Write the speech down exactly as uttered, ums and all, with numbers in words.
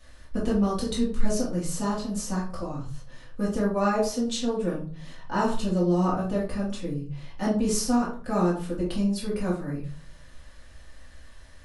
But the multitude presently sat in sackcloth, with their wives and children, after the law of their country, and besought God for the king's recovery.